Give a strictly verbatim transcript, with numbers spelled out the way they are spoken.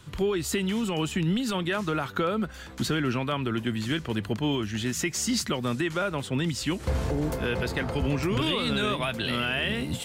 Pro et CNews ont reçu une mise en garde de l'Arcom. Vous savez, le gendarme de l'audiovisuel pour des propos jugés sexistes lors d'un débat dans son émission. Euh, Pascal Pro, bonjour. Bruno Rabelais. Ouais.